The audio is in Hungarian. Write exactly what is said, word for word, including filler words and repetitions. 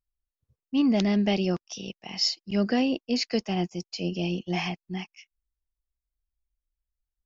Minden ember jogképes, jogai és kötelezettségei lehetnek.